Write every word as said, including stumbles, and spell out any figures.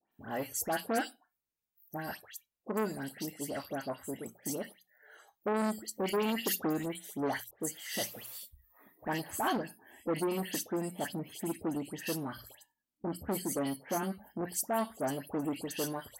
Reisbacke. Der Grönland ließ sich auch darauf reduziert. Und der dänische König lässt sich scheppig. Keine Frage, der dänische König hat nicht viel politische Macht. Und Präsident Trump nutzt auch seine politische Macht,